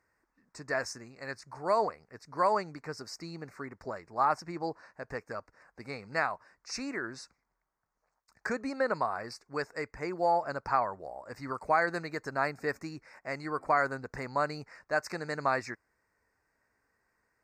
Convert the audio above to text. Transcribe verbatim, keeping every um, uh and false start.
to Destiny, and it's growing. It's growing because of Steam and free-to-play. Lots of people have picked up the game. Now, cheaters could be minimized with a paywall and a power wall. If you require them to get to nine fifty and you require them to pay money, that's going to minimize your